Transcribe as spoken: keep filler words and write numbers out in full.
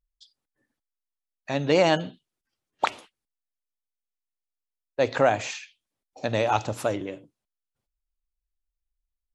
And then they crash and they're utter failure.